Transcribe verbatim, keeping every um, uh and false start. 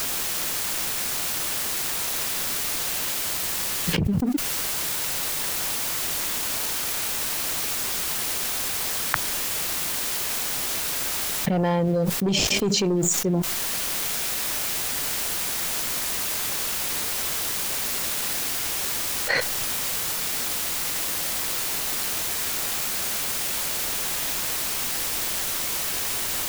Tremendo, difficilissimo.